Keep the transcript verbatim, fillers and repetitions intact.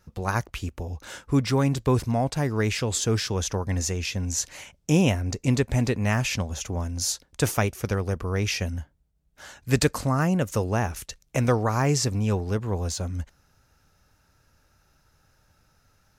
Black people who joined both multiracial socialist organizations and independent nationalist ones to fight for their liberation. The decline of the left and the rise of neoliberalism